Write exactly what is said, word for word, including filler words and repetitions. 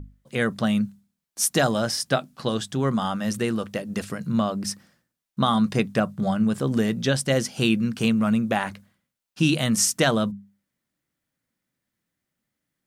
airplane. Stella stuck close to her mom as they looked at different mugs. Mom picked up one with a lid just as Hayden came running back. He and Stella